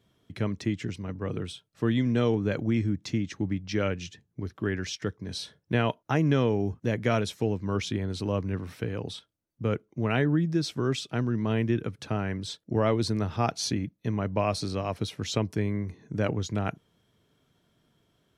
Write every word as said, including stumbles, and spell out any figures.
Become teachers, my brothers, for you know that we who teach will be judged with greater strictness. Now, I know that God is full of mercy and his love never fails. But when I read this verse, I'm reminded of times where I was in the hot seat in my boss's office for something that was not